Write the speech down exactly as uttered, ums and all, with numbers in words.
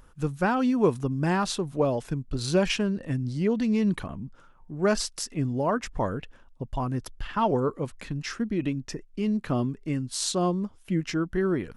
The value of the mass of wealth in possession and yielding income rests in large part upon its power of contributing to income in some future period.